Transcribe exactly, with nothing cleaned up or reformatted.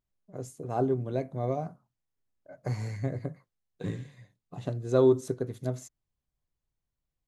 بس اتعلم ملاكمة بقى. عشان تزود ثقتي في نفسي.